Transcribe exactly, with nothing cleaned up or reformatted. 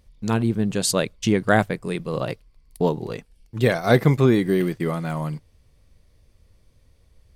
not even just like geographically, but like globally. Yeah, I completely agree with you on that one.